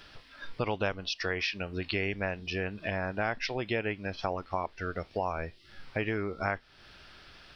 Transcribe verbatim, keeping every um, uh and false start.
little demonstration of the game engine and actually getting this helicopter to fly. I do act